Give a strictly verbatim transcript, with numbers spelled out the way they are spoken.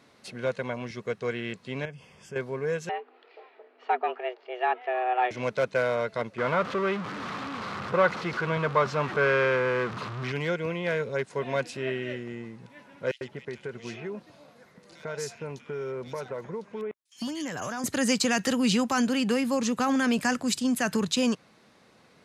Posibilitatea mai mulți jucătorii tineri să evolueze. S-a concretizat la jumătatea campionatului. Practic, noi ne bazăm pe juniorii unii ai formației ai echipei Târgu Jiu, care sunt baza grupului. Mâine la ora unsprezece la Târgu Jiu, Pandurii doi vor juca un amical cu Știința Turceni.